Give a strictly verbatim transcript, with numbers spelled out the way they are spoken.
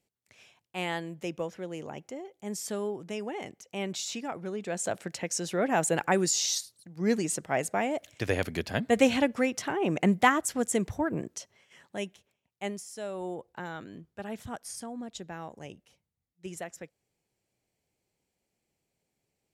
And they both really liked it. And so they went. And she got really dressed up for Texas Roadhouse. And I was sh- really surprised by it. Did they have a good time? But they had a great time. And that's what's important. Like, and so, um, but I thought so much about like these expectations.